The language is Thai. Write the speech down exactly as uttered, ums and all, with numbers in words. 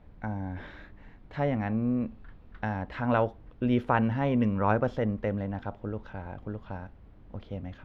อ่าถ้าอย่างนั้นอ่าทางเรารีฟันให้ หนึ่งร้อยเปอร์เซ็นต์ เต็มเลยนะครับคุณลูกค้าคุณลูกค้าโอเคไหมครับ